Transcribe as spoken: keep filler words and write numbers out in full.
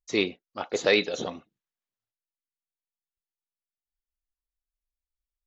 Sí, más pesaditos son.